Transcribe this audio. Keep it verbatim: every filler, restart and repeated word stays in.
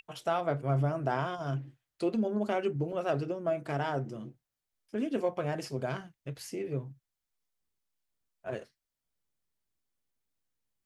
Tal, vai, vai vai andar. Todo mundo no cara de bunda, sabe? Todo mundo mal encarado. Falei, gente, eu vou apanhar nesse lugar? Não é possível. Aí,